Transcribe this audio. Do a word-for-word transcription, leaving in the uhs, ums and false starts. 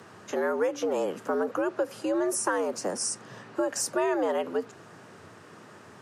originated from a group of human scientists who experimented with